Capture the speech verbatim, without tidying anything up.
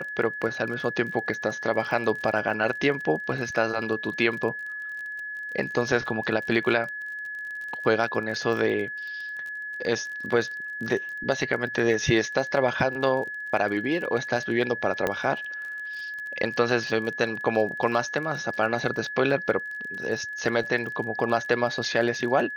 pero pues al mismo tiempo que estás trabajando para ganar tiempo, pues estás dando tu tiempo. Entonces como que la película juega con eso de, es, pues de, básicamente de si estás trabajando para vivir o estás viviendo para trabajar. Entonces se meten como con más temas, o sea, para no hacerte spoiler, pero es- se meten como con más temas sociales igual.